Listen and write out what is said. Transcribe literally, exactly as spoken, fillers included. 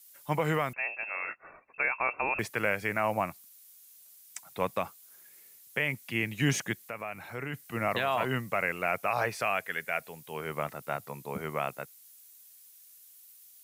Onpa hyvä. Pistelee siinä oman tuota, penkkiin jyskyttävän ryppynarvonsa ympärillä, että ai saakeli, tää tuntuu hyvältä, tää tuntuu hyvältä.